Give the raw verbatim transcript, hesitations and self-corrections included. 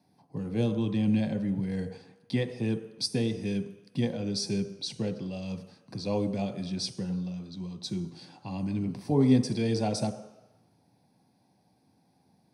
We're available damn near everywhere. Get hip, stay hip, get others hip, spread the love, because all we about is just spreading love as well too. Um, and before we get into today's house,